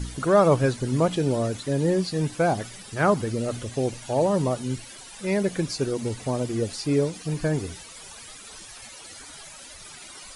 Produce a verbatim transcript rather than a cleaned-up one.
The grotto has been much enlarged and is, in fact, now big enough to hold all our mutton and a considerable quantity of seal and penguin.